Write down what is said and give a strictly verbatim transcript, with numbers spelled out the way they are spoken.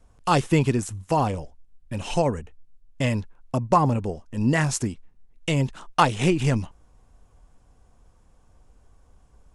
I think it is vile and horrid and abominable and nasty, and I hate him.